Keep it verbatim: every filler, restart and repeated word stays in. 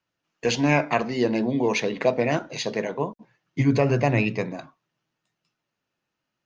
Esne ardien egungo sailkapena, esaterako, hiru taldetan egiten da.